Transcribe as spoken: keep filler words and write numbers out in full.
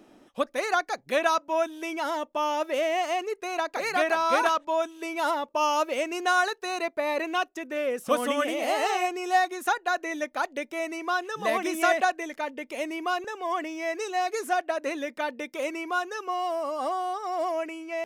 हो तेरा घग्गरा बोलियां पावे नी तेरा घग्गरा बोलियां पावे नी नाल तेरे पैर नचदे सोहणीए नी लेगी साडा दिल कढ के नी मन मोहणीए साडा दिल कढ के नी मन मोहणीए नी लेगी साडा दिल कढ के नी मन मोहणीए।